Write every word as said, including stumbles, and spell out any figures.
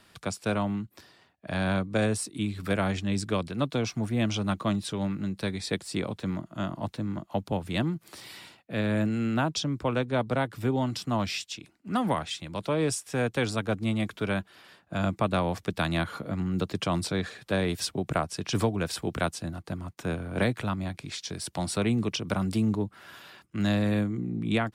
podcasterom bez ich wyraźnej zgody. No to już mówiłem, że na końcu tej sekcji o tym, o tym opowiem. Na czym polega brak wyłączności? No właśnie, bo to jest też zagadnienie, które padało w pytaniach dotyczących tej współpracy, czy w ogóle współpracy na temat reklam jakichś, czy sponsoringu, czy brandingu. Jak